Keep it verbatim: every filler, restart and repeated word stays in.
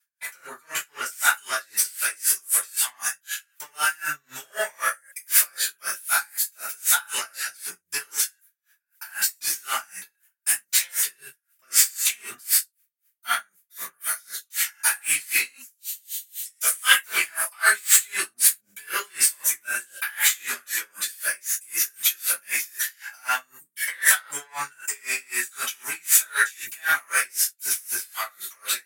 We're going to put a satellite in his face for the first time. But I am more excited by the fact that the satellite has been built and designed and tested by students and professors at U C. The fact that we have our students building something that is actually going to go into space is just amazing. Um, Air one is going to research gamma rays, this, this part of the project,